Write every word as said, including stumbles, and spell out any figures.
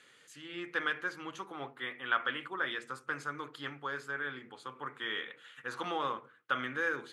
Sí, te metes mucho como que en la película y estás pensando quién puede ser el impostor porque es como también de deducción